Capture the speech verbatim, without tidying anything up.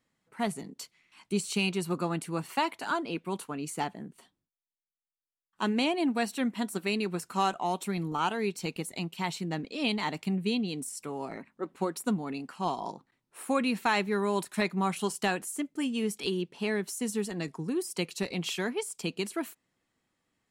present. These changes will go into effect on April twenty-seventh. A man in western Pennsylvania was caught altering lottery tickets and cashing them in at a convenience store, reports the Morning Call. forty-five-year-old Craig Marshall Stout simply used a pair of scissors and a glue stick to ensure his tickets reflected